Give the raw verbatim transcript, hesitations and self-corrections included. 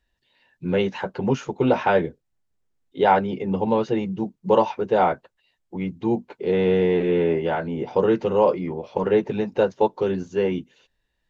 ما يتحكموش في كل حاجة. يعني ان هما مثلا يدوك براح بتاعك، ويدوك آه، يعني حرية الرأي وحرية اللي انت تفكر ازاي.